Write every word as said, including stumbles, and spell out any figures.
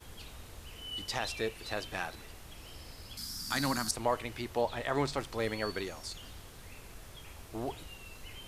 You test it, it tests badly. I know what happens to marketing people. I, everyone starts blaming everybody else. Wh